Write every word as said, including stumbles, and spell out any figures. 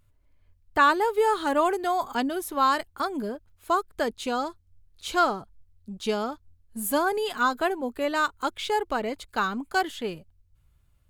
તાલવ્ય હરોળનો અનુસ્વાર અંગ ફક્ત ચ, છ, જ, ઝની આગળ મૂકેલા અક્ષર પર જ કામ કરશે.